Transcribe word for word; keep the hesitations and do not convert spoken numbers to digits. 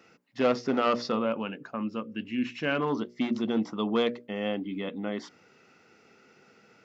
just enough so that when it comes up the juice channels, it feeds it into the wick and you get nice